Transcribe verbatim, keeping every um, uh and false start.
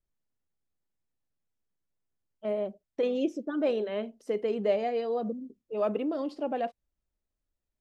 É, tem isso também, né? Pra você ter ideia, eu abri, eu abri mão de trabalhar